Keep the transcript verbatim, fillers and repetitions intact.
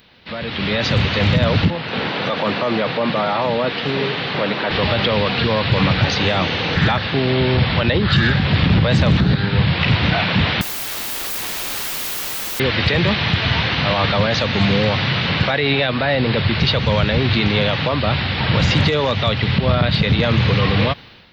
Bali tulianza kutembea huko kwa confirm ya kwamba hao watu walikatwa katwa wakiwa kwa makazi yao. Alafu wananchi waweza ku hiyo kitendo wakaweza kumuua. Bali ambaye ningepitisha kwa wananchi ni ya kwamba wasije wakachukua sheria mkononi mwao.